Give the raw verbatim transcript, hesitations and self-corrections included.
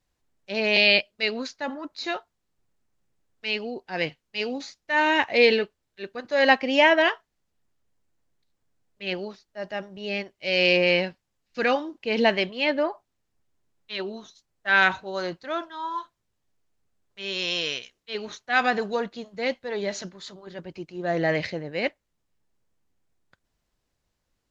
Eh, me gusta mucho, me gu- a ver, me gusta el, el cuento de la criada, me gusta también eh, From, que es la de miedo, me gusta Juego de Tronos, me, me gustaba The Walking Dead, pero ya se puso muy repetitiva y la dejé de ver.